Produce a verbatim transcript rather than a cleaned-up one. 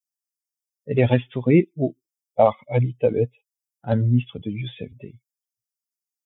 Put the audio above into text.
Elle est restaurée au par Ali Thabet, un ministre de Youssef Dey.